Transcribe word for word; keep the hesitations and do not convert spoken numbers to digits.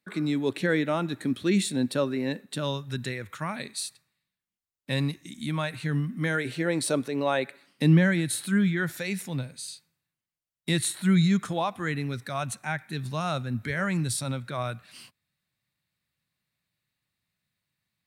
in you will carry it on to completion until the, until the day of Christ. And you might hear Mary hearing something like, and Mary, it's through your faithfulness. It's through you cooperating with God's active love and bearing the Son of God